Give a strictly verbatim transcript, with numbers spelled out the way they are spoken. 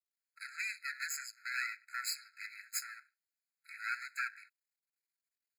believe, and this is my personal opinion, so you run with that.